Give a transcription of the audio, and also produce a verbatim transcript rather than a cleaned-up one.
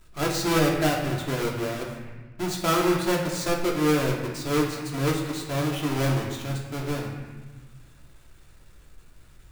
I see our captain's way of life. He's found himself a separate world that saves its most astonishing wonders just for him.